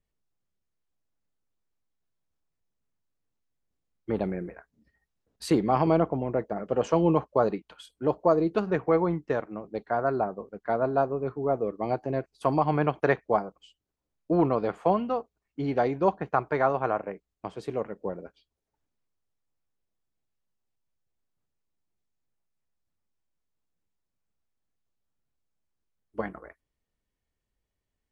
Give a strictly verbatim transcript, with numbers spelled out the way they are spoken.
Mira, mira, mira. Sí, más o menos como un rectángulo, pero son unos cuadritos. Los cuadritos de juego interno de cada lado, de cada lado de jugador, van a tener, son más o menos tres cuadros. Uno de fondo y de ahí dos que están pegados a la red. No sé si lo recuerdas. Bueno, ve.